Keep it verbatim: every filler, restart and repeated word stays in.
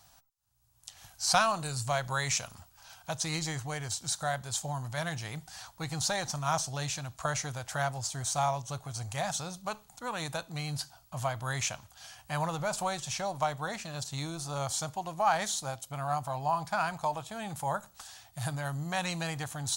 Sound is vibration. That's the easiest way to describe this form of energy. We can say it's an oscillation of pressure that travels through solids, liquids, and gases, but really that means a vibration. And one of the best ways to show vibration is to use a simple device that's been around for a long time called a tuning fork. And there are many, many different